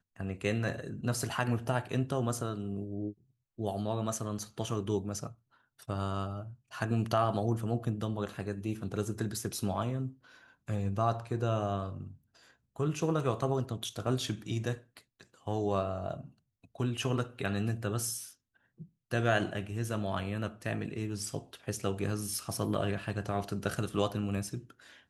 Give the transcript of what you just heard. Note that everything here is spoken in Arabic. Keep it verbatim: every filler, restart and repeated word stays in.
يعني كأن نفس الحجم بتاعك انت ومثلا و... وعمارة مثلا ستاشر دور مثلا، فالحجم بتاعها مهول، فممكن تدمر الحاجات دي، فانت لازم تلبس لبس معين. آه، بعد كده كل شغلك يعتبر انت ما بتشتغلش بإيدك، هو كل شغلك يعني ان انت بس تابع الأجهزة معينة بتعمل ايه بالظبط، بحيث لو جهاز حصل له أي حاجة تعرف تتدخل في الوقت المناسب.